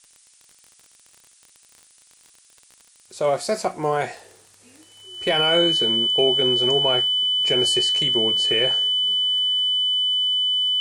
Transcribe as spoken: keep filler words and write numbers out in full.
So I've set up my pianos and organs and all my Genesis keyboards here.